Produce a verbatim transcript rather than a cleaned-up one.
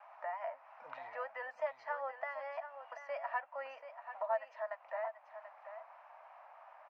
है। जो दिल से अच्छा होता है उसे हर कोई बहुत अच्छा लगता है।